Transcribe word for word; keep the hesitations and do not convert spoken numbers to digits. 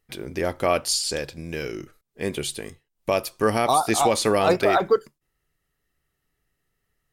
the Akkads said no. Interesting. But perhaps I, this I, was around I, the... I could...